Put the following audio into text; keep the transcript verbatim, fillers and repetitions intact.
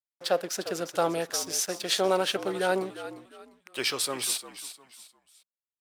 začátek se tě zeptám, jak jsi se těšil na naše povídání? Těšil jsem se.